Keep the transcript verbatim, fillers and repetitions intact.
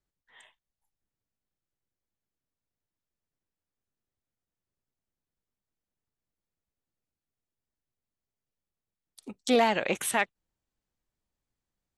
Claro, exacto.